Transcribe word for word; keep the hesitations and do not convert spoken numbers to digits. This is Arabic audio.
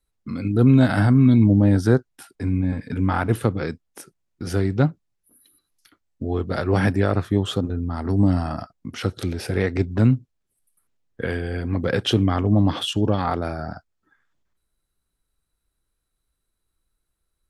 من ضمن أهم المميزات إن المعرفة بقت زايدة، وبقى الواحد يعرف يوصل للمعلومة بشكل سريع جدا. آه، ما بقتش المعلومة محصورة على